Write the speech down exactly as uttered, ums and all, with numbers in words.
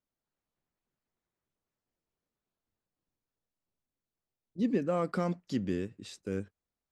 Gibi daha kamp gibi işte.